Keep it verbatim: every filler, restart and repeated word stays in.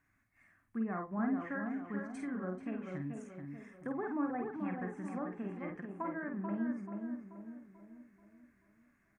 We are one church with two locations. The Whitmore Lake campus is located at the corner of Main Street.